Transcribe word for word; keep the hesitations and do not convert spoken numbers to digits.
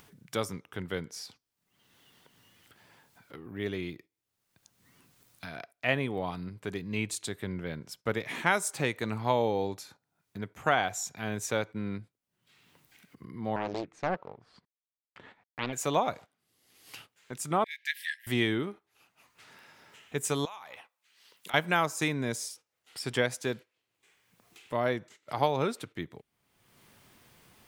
doesn't convince really uh, anyone that it needs to convince. But it has taken hold in the press and in certain more elite circles. And it's a lie. It's not a different view. It's a lie. I've now seen this suggested by a whole host of people.